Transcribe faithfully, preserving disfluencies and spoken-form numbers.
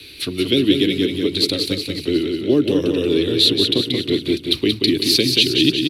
from the very beginning, I've got to start thinking about Word Order there. So we're talking about the twentieth century.